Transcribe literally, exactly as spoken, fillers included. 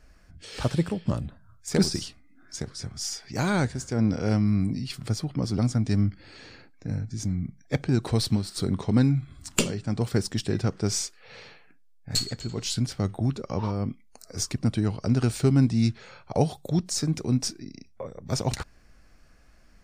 Patrick Rothmann. Servus. Grüß dich. Servus, servus. Ja, Christian, ähm, ich versuche mal so langsam dem der, diesem Apple-Kosmos zu entkommen, weil ich dann doch festgestellt habe, dass ja, die Apple Watch sind zwar gut, aber es gibt natürlich auch andere Firmen, die auch gut sind und was auch